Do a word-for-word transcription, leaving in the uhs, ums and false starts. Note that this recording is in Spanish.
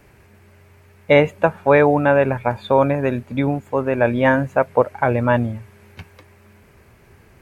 Esta fue una de las razones del triunfo de la Alianza por Alemania.